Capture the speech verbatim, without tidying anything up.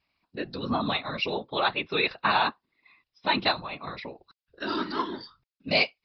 de douze ans moins un jour pour la réduire à cinq ans moins un jour. Oh non! Mais